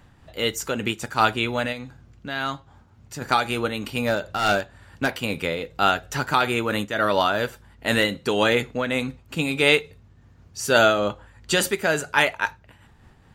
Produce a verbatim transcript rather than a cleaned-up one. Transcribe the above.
it's going to be Takagi winning now. Takagi winning King of, uh, not King of Gate, uh, Takagi winning Dead or Alive, and then Doi winning King of Gate. So, just because I, I